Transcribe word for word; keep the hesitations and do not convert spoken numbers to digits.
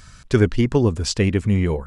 To the people of the state of New York,